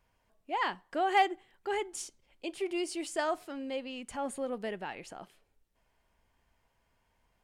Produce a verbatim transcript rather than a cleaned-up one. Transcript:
Yeah, go ahead. Go ahead and introduce yourself and maybe tell us a little bit about yourself.